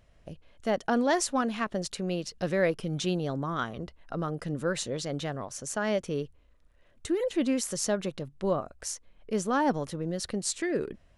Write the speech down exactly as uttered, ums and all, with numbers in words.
that unless one happens to meet a very congenial mind among conversers and general society, to introduce the subject of books is liable to be misconstrued.